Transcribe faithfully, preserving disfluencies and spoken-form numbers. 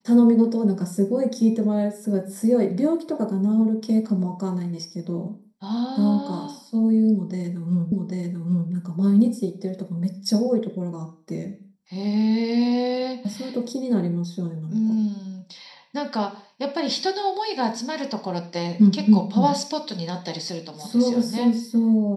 頼み事をなんかすごい聞いてもらえるすごい強い、病気とかが治る系かもわかんないんですけど、なんかああ、そういうので、うん、ので、うん、なんか毎日行ってるとこめっちゃ多いところがあって、へえ。そういうと気になりますよね、なうんか。ん。なんか、やっぱり人の思いが集まるところってうんうん結構パワーうん。スポットになったりすると思うんですそうそうよね。そ